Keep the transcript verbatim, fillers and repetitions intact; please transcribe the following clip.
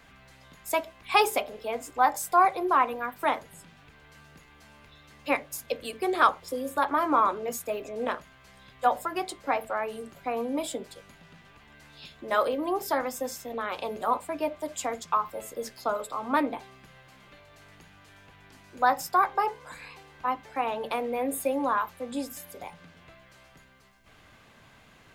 Sec- hey, second kids, let's start inviting our friends. Parents, if you can help, please let my mom, Miss Stager, know. Don't forget to pray for our Ukraine mission team. No evening services tonight, and don't forget the church office is closed on Monday. Let's start by, pr- by praying and then sing loud for Jesus today.